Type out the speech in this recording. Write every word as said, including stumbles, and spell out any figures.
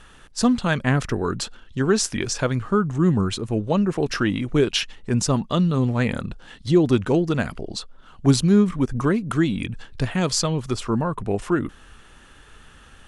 Sometime afterwards, Eurystheus, having heard rumors of a wonderful tree which, in some unknown land, yielded golden apples, was moved with great greed to have some of this remarkable fruit.